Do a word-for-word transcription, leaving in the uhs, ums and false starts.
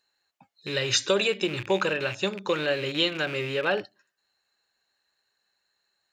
La historia tiene poca relación con la leyenda medieval